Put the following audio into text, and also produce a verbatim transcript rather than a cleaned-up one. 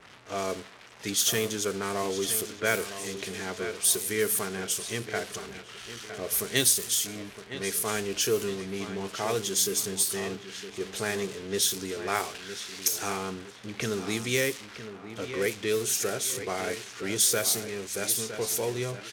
um, these changes are not always for the better and can have a severe financial impact on you. Uh, for instance, you may find your children will need more college assistance than your planning initially allowed. Um, you can alleviate a great deal of stress by reassessing your investment portfolio